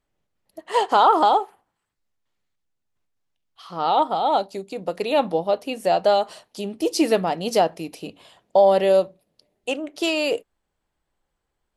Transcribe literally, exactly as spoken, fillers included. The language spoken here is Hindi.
हाँ हाँ। हाँ हाँ, क्योंकि बकरियां बहुत ही ज्यादा कीमती चीजें मानी जाती थी। और इनके